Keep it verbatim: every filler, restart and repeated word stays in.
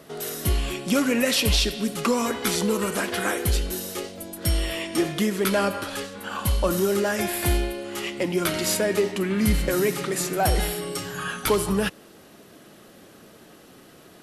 Your relationship with God is not all that right. You've given up on your life and you have decided to live a reckless life because nothing